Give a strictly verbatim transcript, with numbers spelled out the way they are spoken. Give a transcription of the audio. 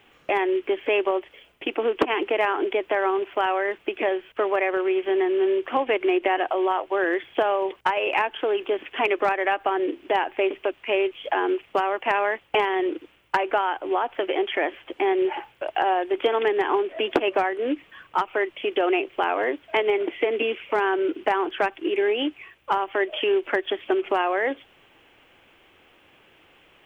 and disabled, people who can't get out and get their own flowers because for whatever reason, and then COVID made that a lot worse. So I actually just kind of brought it up on that Facebook page, um, Flower Power, and I got lots of interest. And uh, the gentleman that owns B K Gardens offered to donate flowers, and then Cindy from Balance Rock Eatery offered to purchase some flowers.